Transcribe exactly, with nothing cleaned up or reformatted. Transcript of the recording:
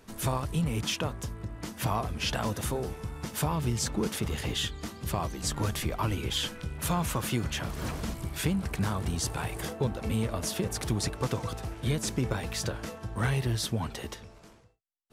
Fahr in die Stadt. Fahr am Stau davon. Fahr, weil es gut für dich ist. Fahr, weil es gut für alle ist. Fahr for Future. Find genau dein Bike unter mehr als vierzigtausend Produkten. Jetzt bei Bikester. Riders Wanted.